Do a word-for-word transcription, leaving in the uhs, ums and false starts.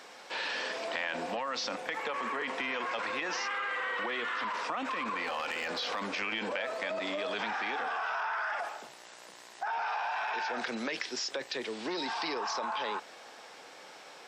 And Morrison picked up a great deal of his way of confronting the audience from Julian Beck and the Living Theater. If one can make the spectator really feel some pain,